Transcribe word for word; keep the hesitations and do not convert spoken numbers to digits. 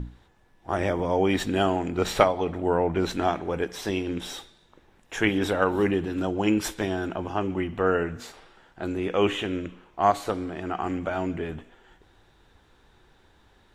I have always known the solid world is not what it seems. Trees are rooted in the wingspan of hungry birds, and the ocean awesome and unbounded